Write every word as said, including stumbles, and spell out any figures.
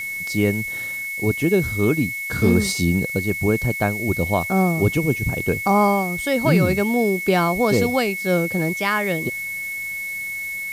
间我觉得合理可行、嗯、而且不会太耽误的话、嗯、我就会去排队哦，所以会有一个目标、嗯、或者是为着可能家人